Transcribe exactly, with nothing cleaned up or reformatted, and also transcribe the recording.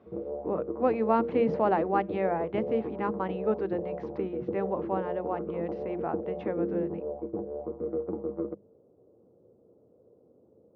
work work in one place for like one year, right? Then save enough money, go to the next place, then work for another one year to save up, then travel to the next.